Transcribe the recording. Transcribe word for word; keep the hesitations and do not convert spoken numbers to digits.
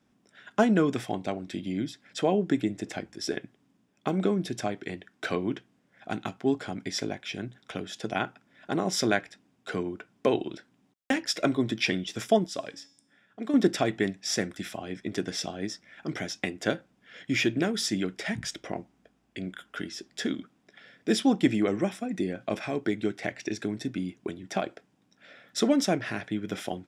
I know the font I want to use, so I will begin to type this in. I'm going to type in Code, and up will come a selection close to that, and I'll select Code Bold. Next, I'm going to change the font size. I'm going to type in seventy-five into the size and press Enter. You should now see your text prompt increase too. This will give you a rough idea of how big your text is going to be when you type. So once I'm happy with the font